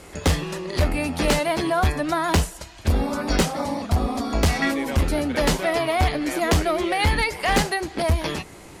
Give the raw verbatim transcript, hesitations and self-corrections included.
Lo que quieren los demás. Mucha interferencia no me deja de entender.